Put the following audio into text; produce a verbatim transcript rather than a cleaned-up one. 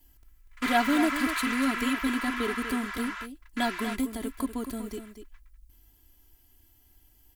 రవాణా ఖర్చులు అదే పనిగా పెరుగుతూ ఉంటే నా గుండె తరుక్కుపోతోంది.